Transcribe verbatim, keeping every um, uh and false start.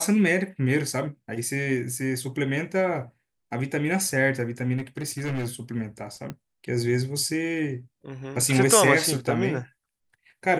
no médico primeiro, sabe? Aí você, você suplementa a vitamina certa, a vitamina que precisa mesmo suplementar, sabe? Que às vezes você, Uhum. assim, o Você toma essa excesso também. vitamina? Cara,